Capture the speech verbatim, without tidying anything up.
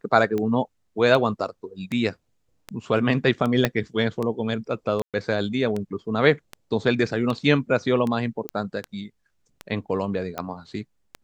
para que uno pueda aguantar todo el día. Usualmente hay familias que pueden solo comer hasta dos veces al día o incluso una vez. Entonces el desayuno siempre ha sido lo más importante aquí en Colombia, digamos así.